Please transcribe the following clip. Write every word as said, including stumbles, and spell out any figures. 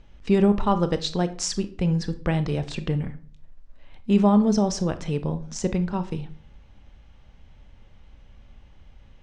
Fyodor Pavlovitch liked sweet things with brandy after dinner. Ivan was also at table, sipping coffee.